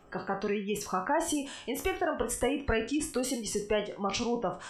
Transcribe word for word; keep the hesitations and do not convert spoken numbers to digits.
которые есть в Хакасии, инспекторам предстоит пройти сто семьдесят пять маршрутов.